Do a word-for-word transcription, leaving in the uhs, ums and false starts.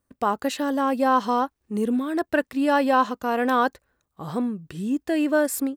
पाकशालायाः निर्माणप्रक्रियायाः कारणात् अहं भीत इव अस्मि।